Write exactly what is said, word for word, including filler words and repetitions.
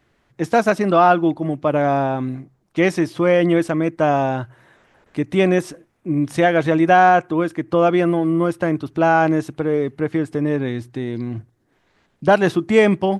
¿Estás haciendo algo como para mm, que ese sueño, esa meta que tienes mm, se haga realidad o es que todavía no, no está en tus planes, pre- prefieres tener este, mm, darle su tiempo